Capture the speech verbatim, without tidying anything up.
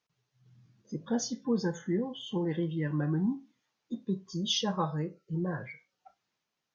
Ses principaux affluents sont les rivières Mamoni, Ipeti, Chararé et Mage.